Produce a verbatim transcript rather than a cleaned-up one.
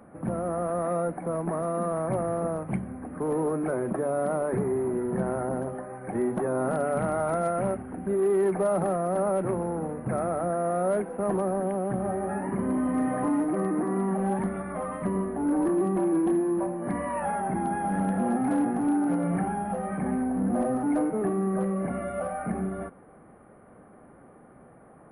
समा हो न जाए या ये बहारों का समा।